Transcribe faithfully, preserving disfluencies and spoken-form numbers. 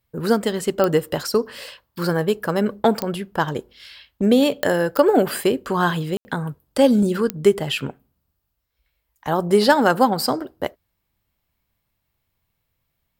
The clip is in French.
vous intéressez pas au dev perso, vous en avez quand même entendu parler. Mais euh, comment on fait pour arriver à un tel niveau de détachement? Alors déjà, on va voir ensemble bah,